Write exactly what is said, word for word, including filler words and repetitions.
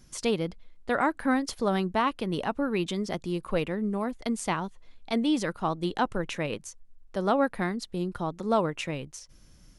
stated, there are currents flowing back in the upper regions at the equator north and south, and these are called the upper trades, the lower currents being called the lower trades.